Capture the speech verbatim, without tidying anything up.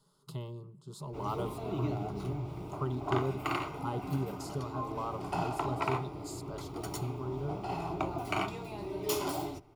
Kane, just a lot of pretty good I P that still has a lot of life left in it, especially Tomb Raider.